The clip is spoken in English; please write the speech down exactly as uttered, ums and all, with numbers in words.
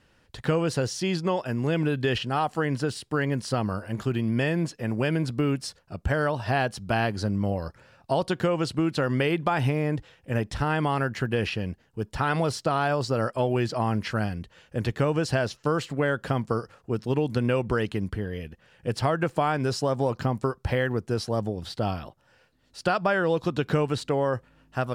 Tecovas has seasonal and limited edition offerings this spring and summer, including men's and women's boots, apparel, hats, bags, and more. All Tecovas boots are made by hand in a time-honored tradition with timeless styles that are always on trend. And Tecovas has first wear comfort with little to no break-in period. It's hard to find this level of comfort paired with this level of style. Stop by your local Tecovas store, have a